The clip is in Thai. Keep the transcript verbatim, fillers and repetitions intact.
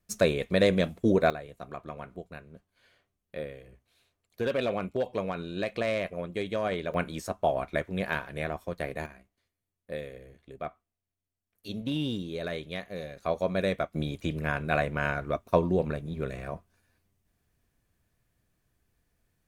สเตทไม่ได้มาพูดอะไรสำหรับรางวัลพวกนั้นเออคือถ้าเป็นรางวัลพวกรางวัลแรกๆรางวัลย่อยๆรางวัลอีสปอร์ตอะไรพวกนี้อ่ะอันนี้เราเข้าใจได้เออหรือแบบอินดี้อะไรอย่างเงี้ยเออเขาก็ไม่ได้แบบมีทีมงานอะไรมาแบบเข้าร่วมอะไรอย่างนี้อยู่แล้ว